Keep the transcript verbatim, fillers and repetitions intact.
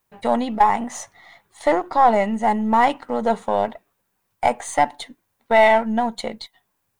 Tony Banks, Phil Collins, and Mike Rutherford, except where noted.